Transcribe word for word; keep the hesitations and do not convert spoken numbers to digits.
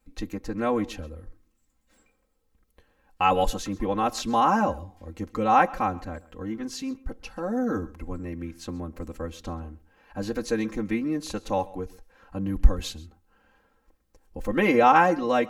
to get to know each other. I've also seen people not smile or give good eye contact or even seem perturbed when they meet someone for the first time, as if it's an inconvenience to talk with a new person. Well, for me, I like